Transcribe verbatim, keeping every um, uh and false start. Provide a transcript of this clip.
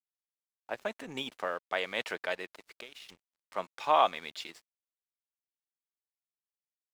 I find the need for biometric identification from palm images.